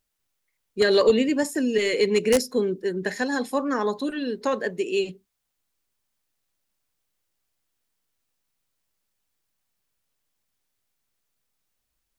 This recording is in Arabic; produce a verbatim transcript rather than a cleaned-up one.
يلا قولي لي بس ال- النجريسكو ندخلها الفرن على طول تقعد قد ايه؟